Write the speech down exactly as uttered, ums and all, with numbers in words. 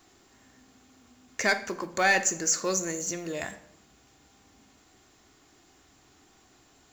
как покупается бесхозная земля?